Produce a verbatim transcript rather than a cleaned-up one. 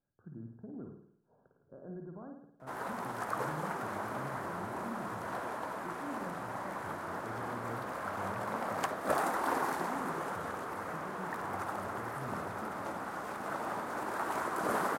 produce pain relief. And the device uh,